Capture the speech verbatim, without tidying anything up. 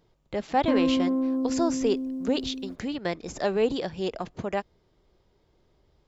The Federation also said wage increment is already ahead of production